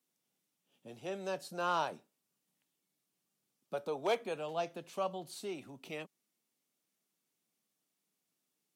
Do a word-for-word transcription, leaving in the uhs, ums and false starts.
and him that's nigh. But the wicked are like the troubled sea, who can't